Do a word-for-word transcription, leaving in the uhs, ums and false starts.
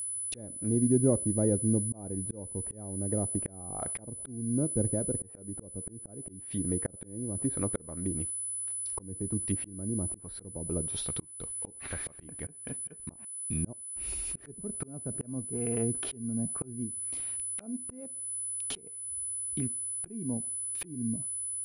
Cioè, nei videogiochi vai a snobbare il gioco che ha una grafica cartoon, perché? Perché sei abituato a pensare che i film e i cartoni animati sono per bambini, come se tutti i film animati fossero Bob l'aggiusta tutto o Peppa Pig. Ma no, per fortuna sappiamo che, che non è così, tant'è che il primo film